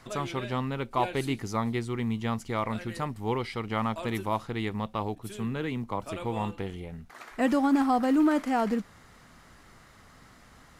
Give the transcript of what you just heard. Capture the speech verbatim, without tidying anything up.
Շրջանները կապելիք Զանգեզուրի միջանցքի առնչությամբ որոշ շրջանակների վախերը եւ մտահոգությունները իմ կարծիքով անտեղի են։ Էրդողանը հավելում է, թե